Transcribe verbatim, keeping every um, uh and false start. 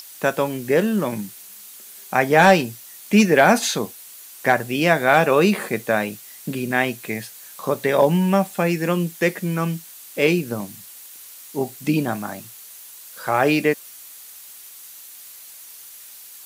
τα των γέλλων. Αγιάι, τι δράσω, καρδία γάρ όιχετάι, γυναίκες, χωτεόμμα φαϊδρον τέκνον έιδον. Ουκ δύναμαι, χάιρε